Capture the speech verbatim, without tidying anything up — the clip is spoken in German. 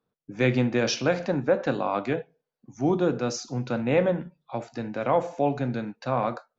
Wegen der schlechten Wetterlage wurde das Unternehmen auf den darauffolgenden Tag